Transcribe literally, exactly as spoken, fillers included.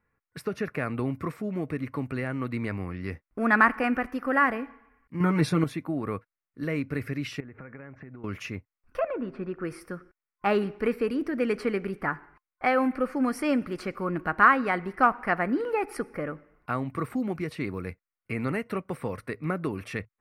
Sto cercando un profumo per il compleanno di mia moglie. Una marca in particolare? Non ne sono sicuro. Lei preferisce le fragranze dolci. Che ne dice di questo? È il preferito delle celebrità. È un profumo semplice con papaya, albicocca, vaniglia e zucchero. Ha un profumo piacevole e non è troppo forte, ma dolce.